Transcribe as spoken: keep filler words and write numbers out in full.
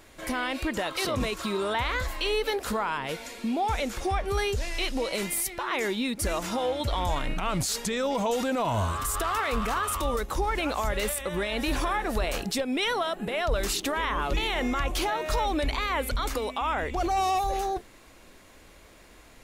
Kind production. It'll make you laugh, even cry. More importantly, it will inspire you to hold on. I'm still holding on. Starring gospel recording artists Randy Hardaway, Jamila Baylor Stroud, and Michael Coleman as Uncle Art. Hello.